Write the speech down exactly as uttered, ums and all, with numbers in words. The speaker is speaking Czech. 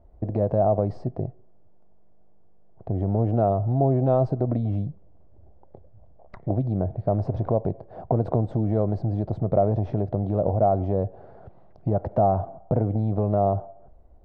G T A Vice City. Takže možná, možná se to blíží. Uvidíme, necháme se překvapit. Konec konců, že jo, myslím si, že to jsme právě řešili v tom díle o hrách, že jak ta první vlna